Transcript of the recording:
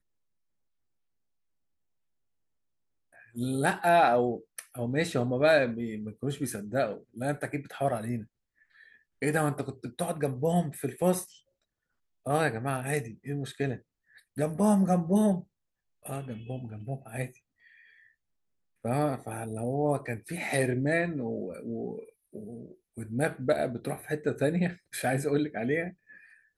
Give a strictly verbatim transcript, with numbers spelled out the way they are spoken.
لا، او او ماشي، هما بقى بي... ما كانوش بيصدقوا. لا انت اكيد بتحور علينا. ايه ده، ما انت كنت بتقعد جنبهم في الفصل؟ اه يا جماعه عادي، ايه المشكله؟ جنبهم جنبهم. اه جنبهم جنبهم عادي. ف- فاللي هو كان في حرمان و... و... و... ودماغ بقى بتروح في حته تانية مش عايز اقول لك عليها.